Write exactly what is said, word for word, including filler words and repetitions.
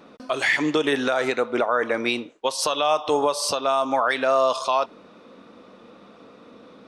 अल्हम्दुलिल्लाहि रब्बिल आलमीन वस्सलातु वस्सलामु अला खात